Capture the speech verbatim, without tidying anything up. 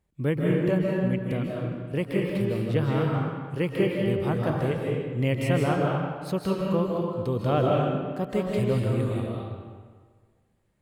Badminton ᱢᱤᱫᱴᱟᱝ racket ᱠᱷᱮᱞᱳᱰ ᱡᱟᱦᱟᱸ ᱨᱮᱠᱮᱴ ᱵᱮᱵᱷᱟᱨ ᱠᱟᱛᱮ ᱱᱮᱴ ᱥᱟᱞᱟᱜ ᱥᱚᱴᱚᱞᱠᱚᱠ ᱫᱚ ᱫᱟᱞ ᱠᱟᱛᱮ ᱠᱷᱮᱞᱳᱰ ᱦᱩᱭᱩᱜᱼᱟ ᱾